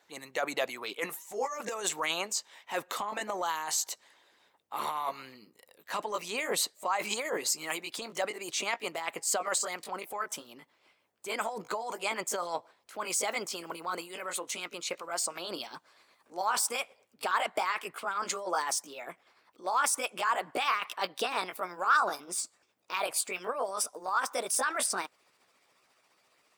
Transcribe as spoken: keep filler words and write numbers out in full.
in W W E. And four of those reigns have come in the last um, couple of years, five years. You know, he became W W E champion back at SummerSlam twenty fourteen. Didn't hold gold again until twenty seventeen when he won the Universal Championship at WrestleMania. Lost it, got it back at Crown Jewel last year. Lost it, got it back again from Rollins at Extreme Rules. Lost it at SummerSlam.